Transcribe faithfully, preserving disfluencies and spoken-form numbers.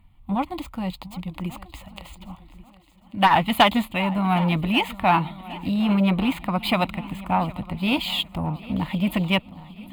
Можно ли сказать, что тебе близко писательство? Да, писательство, я думаю, мне близко. И мне близко вообще, вот как ты сказала, вот эта вещь, что находиться где-то